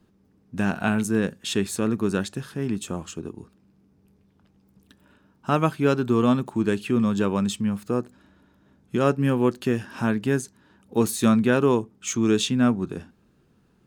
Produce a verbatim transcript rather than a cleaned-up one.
در عرض شش سال گذشته خیلی چاق شده بود. هر وقت یاد دوران کودکی و نوجوانیش می افتاد، یاد می آورد که هرگز عصیانگر و شورشی نبوده.